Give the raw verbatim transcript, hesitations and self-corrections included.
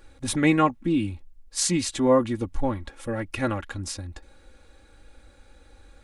This may not be. Cease to argue the point, for I cannot consent.